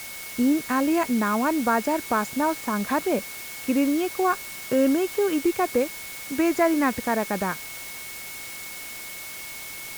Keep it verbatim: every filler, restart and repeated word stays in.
ᱤᱧ ᱟᱞᱮᱭᱟᱜ ᱱᱟᱣᱟᱱ ᱵᱟᱡᱟᱨ ᱯᱟᱥᱱᱟᱣ ᱥᱟᱸᱜᱷᱟᱨ ᱨᱮ ᱠᱤᱨᱤᱧᱤᱭᱟᱹ ᱠᱚᱣᱟᱜ ᱟᱹᱱᱟᱹᱭᱠᱟᱹᱣ ᱤᱫᱤ ᱠᱟᱛᱮ ᱵᱮᱡᱟᱨᱤᱧ ᱟᱴᱠᱟᱨ ᱟᱠᱟᱫᱟ ᱾